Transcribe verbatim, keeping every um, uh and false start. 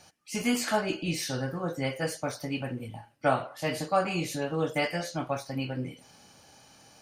Si tens codi I S O de dues lletres pots tenir bandera, però sense codi I S O de dues lletres no pots tenir bandera.